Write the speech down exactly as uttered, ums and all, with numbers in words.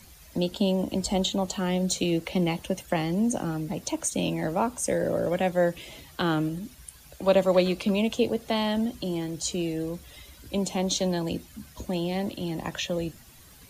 making intentional time to connect with friends um, by texting or Voxer or whatever, um, whatever way you communicate with them, and to intentionally plan and actually